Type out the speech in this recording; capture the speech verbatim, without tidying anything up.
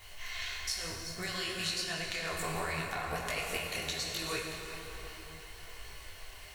So really, we just got to get over worrying about what they think and just do it